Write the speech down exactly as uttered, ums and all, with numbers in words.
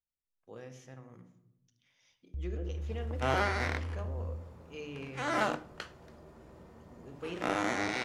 Puede ser. mm, Yo creo que finalmente, al fin y al cabo, eh, voy a ir